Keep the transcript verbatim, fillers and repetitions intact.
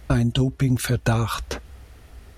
ein Dopingverdacht.